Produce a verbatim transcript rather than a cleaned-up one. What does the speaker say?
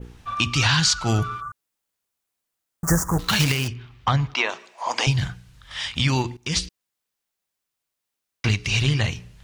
इतिहासको जसको कहिल्यै अन्त्य हुँदैन। यो यसले धेरैलाई